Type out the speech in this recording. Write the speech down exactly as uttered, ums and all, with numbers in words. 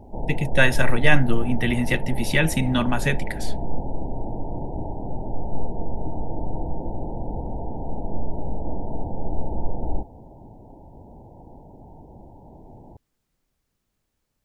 de que está desarrollando inteligencia artificial sin normas éticas.